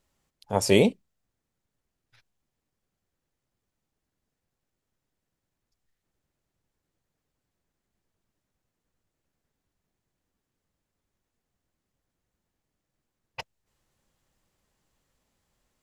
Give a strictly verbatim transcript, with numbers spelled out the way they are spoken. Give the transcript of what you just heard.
¿Ah, sí?